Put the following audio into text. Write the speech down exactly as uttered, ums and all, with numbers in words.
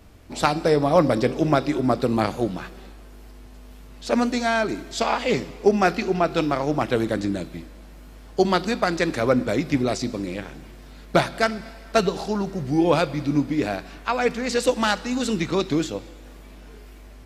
santai mawon pancen ummati ummatun marhumah. Sampeyan tingali sahih ummati ummatun marhumah dawuh Kanjeng Nabi. Umat kuwi pancen gawan bayi diwelasi pangeran. Bahkan tadkhulu kuburoha bidunubiha. Awake dhewe sesuk mati ku sing digawa dosa.